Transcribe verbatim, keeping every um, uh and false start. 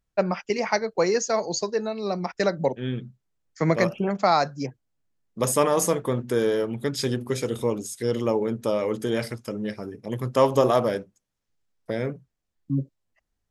لمحت لي حاجه كويسه قصاد ان انا لمحت لك برضه، امم. فما كانش ينفع اعديها. بس انا اصلا كنت ما كنتش اجيب كشري خالص غير لو انت قلت لي اخر تلميحه دي، انا كنت افضل ابعد. فاهم؟